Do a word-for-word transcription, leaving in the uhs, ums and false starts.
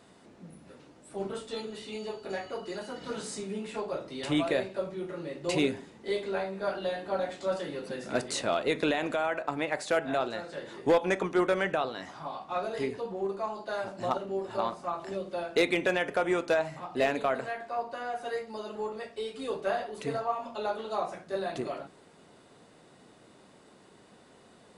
Photostat machine जब connect होती है ना सर तो रिसीविंग शो करती है हमारे कंप्यूटर में। दो एक लाइन का लैन कार्ड एक्स्ट्रा चाहिए होता है। अच्छा, एक लैन कार्ड हमें एक्स्ट्रा डालना है, वो अपने कंप्यूटर में डालना है। हाँ, अगर एक तो बोर्ड का होता है, मदरबोर्ड का साथ में होता है, एक इंटरनेट का भी होता है लैन कार्ड। इंटरनेट का होता है सर एक मदरबोर्ड में एक ही होता है, उसके अलावा हम अलग लगा सकते हैं लैन कार्ड।